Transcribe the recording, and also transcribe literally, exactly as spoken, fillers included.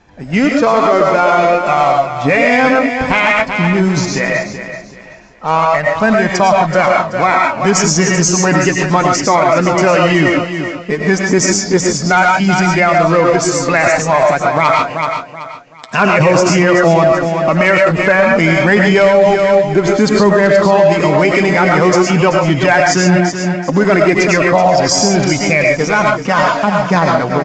You talk about uh, jam-packed news day, uh, and plenty to talk about. Wow, this is it. This is the way to get the money started. Let me tell you, it, this, this, is, this is not easing down the road. This is blasting off like a rocket. I'm your host here on American Family Radio. This, this program is called The Awakening. I'm your host, E W Jackson. We're going to get to your calls as soon as we can because I've got, I've got to know.